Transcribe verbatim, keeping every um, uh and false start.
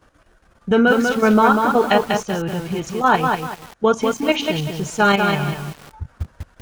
The most remarkable episode of his life was his mission to Siam.